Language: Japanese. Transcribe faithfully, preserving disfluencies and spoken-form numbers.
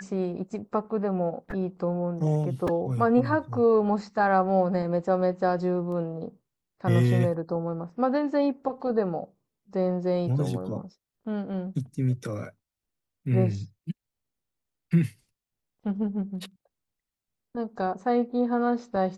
し、いっぱくでもいいと思うんですけど、まあにはくもしたらもうね、めちゃめちゃ十分に楽しめると思います。まあ全然いっぱくでも全然いいと思います。うんうん。行ってみたい。うぜん。ひ。なんか最近話した人